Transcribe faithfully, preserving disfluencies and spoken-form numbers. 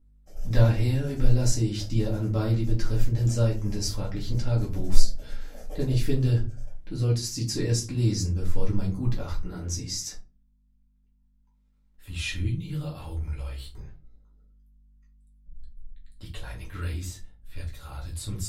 Daher überlasse ich dir anbei die betreffenden Seiten des fraglichen Tagebuchs, denn ich finde, du solltest sie zuerst lesen, bevor du mein Gutachten ansiehst. Wie schön ihre Augen leuchten. Die kleine Grace fährt gerade zum